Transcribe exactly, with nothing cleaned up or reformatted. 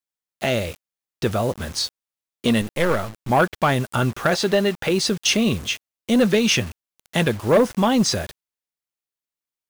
A. Developments. In an era marked by an unprecedented pace of change, innovation, and a growth mindset,